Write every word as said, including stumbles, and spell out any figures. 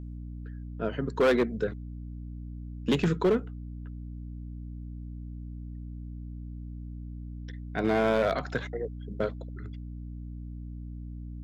انا بحب الكوره جدا. ليكي في الكوره؟ انا اكتر حاجه بحبها الكوره.